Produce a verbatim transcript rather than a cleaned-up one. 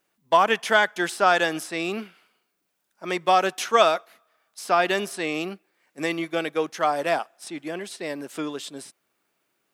Bought a tractor sight unseen. I mean, bought a truck sight unseen, and then you're going to go try it out. See, do you understand the foolishness?